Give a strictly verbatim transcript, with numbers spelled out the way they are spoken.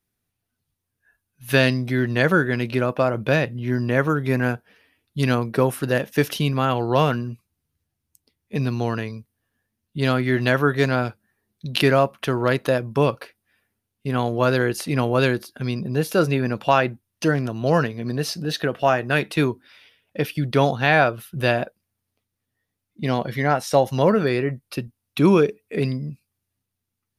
then you're never gonna get up out of bed. You're never gonna, you know, go for that fifteen mile run in the morning. You know, you're never gonna get up to write that book. You know, whether it's, you know, whether it's, I mean, and this doesn't even apply during the morning. I mean, this this could apply at night too. If you don't have that, you know, if you're not self-motivated to do it, and